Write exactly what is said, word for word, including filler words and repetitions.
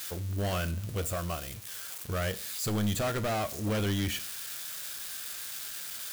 one with our money, right? So when you talk about whether you sh-